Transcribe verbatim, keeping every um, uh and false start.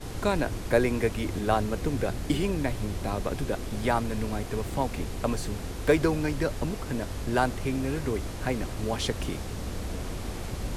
ꯀꯥꯅ ꯀꯂꯤꯡꯒꯒꯤ ꯂꯥꯟ ꯃꯇꯨꯡꯗ ꯏꯍꯤꯡ ꯅꯥꯍꯤꯡ ꯇꯥꯕ ꯑꯗꯨꯗ ꯌꯥꯝꯅ ꯅꯨꯡꯉꯥꯏꯇꯕ ꯐꯥꯎꯈꯤ ꯑꯃꯁꯨꯡ ꯀꯩꯗꯧꯉꯩꯗ ꯑꯃꯨꯛ ꯍꯟꯅ ꯂꯥꯟꯊꯦꯡꯅꯔꯔꯣꯏ ꯍꯥꯏꯅ ꯋꯥꯁꯛꯈꯤ꯫